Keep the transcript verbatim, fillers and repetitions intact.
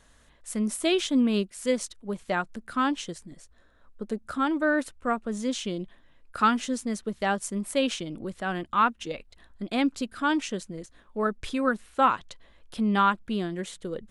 Sensation may exist without the consciousness, but the converse proposition, consciousness without sensation, without an object, an empty consciousness, or a pure thought, cannot be understood.